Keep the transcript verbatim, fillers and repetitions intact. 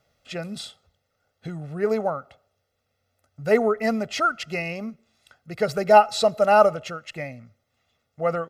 Christians who really weren't. They were in the church game because they got something out of the church game. Whether